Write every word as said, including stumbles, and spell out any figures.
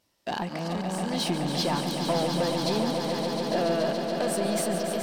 啊，咨询一下，我们已经呃二十一世